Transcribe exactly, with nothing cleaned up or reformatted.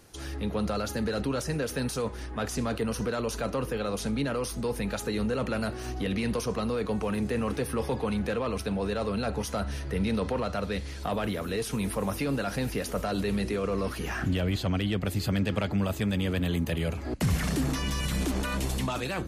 En cuanto a las temperaturas en descenso, máxima que no supera los catorce grados en Vinaroz, doce en Castellón de la Plana y el viento soplando de componente norte flojo con intervalos de moderado en la costa, tendiendo por la tarde a variable. Es una información de la Agencia Estatal de Meteorología. Y aviso amarillo precisamente por acumulación de nieve en el interior. Maderan.